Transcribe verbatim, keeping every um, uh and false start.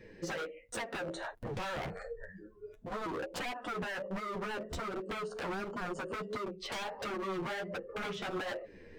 second back. The chapter that we read to in First Corinthians, the fifteenth chapter, we read the portion that